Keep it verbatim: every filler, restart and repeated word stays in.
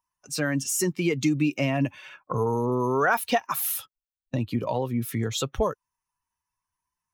Cerns, Cynthia Doobie, and Rafcaf. Thank you to all of you for your support.